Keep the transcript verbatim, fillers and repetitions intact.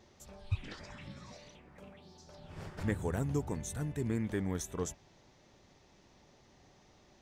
mejorando constantemente nuestros